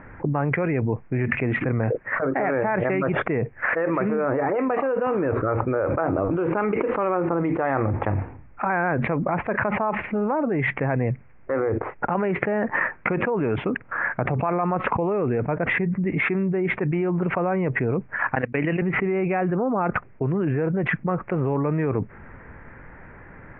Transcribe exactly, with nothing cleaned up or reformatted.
Bu nankör ya bu vücut geliştirme. Tabii, evet tabii. Her en şey baş, gitti. En başa, dön, yani en başa da dönmüyorsun aslında. Ben, dur sen bitir sonra ben sana bir hikaye anlatacağım. Aynen. Aslında kas hafızası var da işte hani. Evet. Ama işte kötü oluyorsun. Yani toparlanması kolay oluyor. Fakat şimdi, şimdi işte bir yıldır falan yapıyorum. Hani belirli bir seviyeye geldim ama artık onun üzerine çıkmakta zorlanıyorum.